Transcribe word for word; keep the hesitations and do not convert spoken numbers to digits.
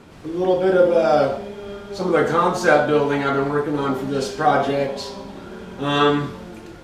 A little bit of uh, some of the concept building I've been working on for this project. Um,